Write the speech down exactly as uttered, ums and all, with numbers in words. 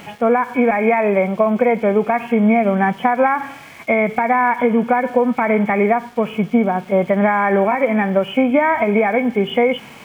Zola y Vallalde. En concreto, Educar sin miedo, una charla eh, para educar con parentalidad positiva, que tendrá lugar en Andosilla el día veintiséis